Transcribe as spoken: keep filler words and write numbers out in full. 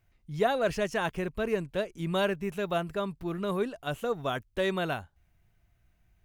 या वर्षाच्या अखेरपर्यंत इमारतीचं बांधकाम पूर्ण होईल असं वाटतंय मला.